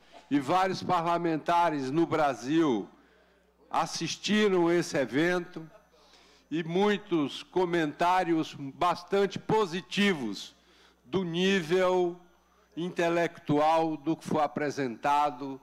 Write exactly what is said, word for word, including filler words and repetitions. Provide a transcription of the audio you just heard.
e vários parlamentares no Brasil assistiram esse evento e muitos comentários bastante positivos do nível intelectual do que foi apresentado